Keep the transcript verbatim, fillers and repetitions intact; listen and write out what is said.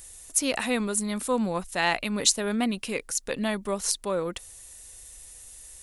Tea at home was an informal affair in which there were many cooks but no broth spoiled.